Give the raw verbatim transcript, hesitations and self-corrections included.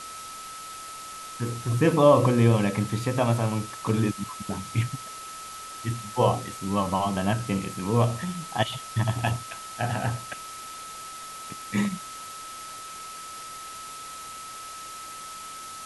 في في الصيف اه كل يوم، لكن في الشتاء مثلا ممكن كل اسبوع. اسبوع اسبوع بقعد انتن اسبوع عشان